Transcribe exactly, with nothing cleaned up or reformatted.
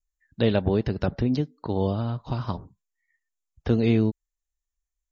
Đây là buổi thực tập thứ nhất của khóa học Thương yêu